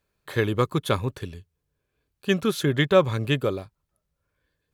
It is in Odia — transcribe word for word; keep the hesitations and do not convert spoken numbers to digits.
ଖେଳିବାକୁ ଚାହୁଁଥିଲି, କିନ୍ତୁ ସି.ଡି.ଟା ଭାଙ୍ଗିଗଲା ।